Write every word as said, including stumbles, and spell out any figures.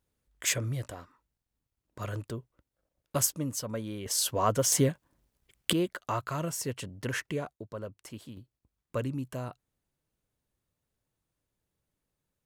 क्षम्यताम्, परन्तु अस्मिन् समये स्वादस्य, केक् आकारस्य च दृष्ट्या उपलब्धिः परिमिता।